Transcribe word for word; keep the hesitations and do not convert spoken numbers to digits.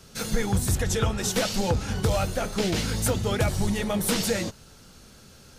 by uzyskać zielone światło do ataku. Co do rapu nie mam złudzeń.